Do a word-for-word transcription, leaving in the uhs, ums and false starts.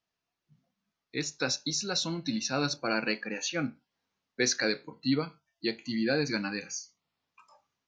Estas islas son utilizadas para recreación, pesca deportiva y actividades ganaderas.